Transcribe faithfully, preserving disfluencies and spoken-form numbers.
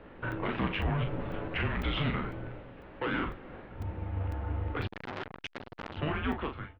I thought you were German designer. Hayır. Hayır yok